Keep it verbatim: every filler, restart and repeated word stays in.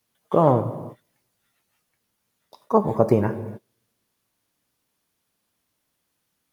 ก็ ก็ปกตินะ